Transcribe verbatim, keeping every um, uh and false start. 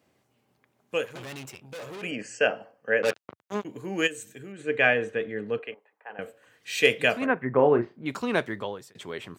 But who, of any team. But who do you sell, right? Like, who who is who's the guys that you're looking to kind of shake you up? Clean up your goalie. You clean up your goalie situation